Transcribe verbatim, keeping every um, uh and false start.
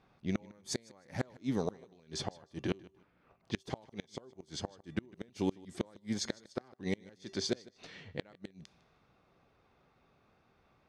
You know what I'm saying? Like, hell, even rambling is hard to do. Just talking in circles is hard to do. Eventually, you feel like you just got to stop or you ain't got shit to say. And I've been